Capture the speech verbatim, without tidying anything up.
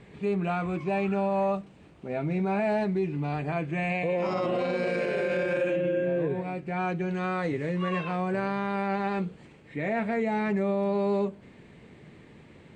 שים לאבותינו בימים ההם בזמן הזה. ברוך אתה אדוני אלוהינו מלך העולם שהחיינו